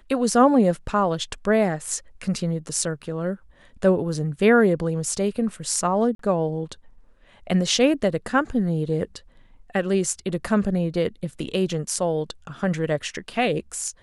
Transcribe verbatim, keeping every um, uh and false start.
It was only of polished brass, continued the circular, though it was invariably mistaken for solid gold, and the shade that accompanied it, at least it accompanied it if the agent sold a hundred extra cakes,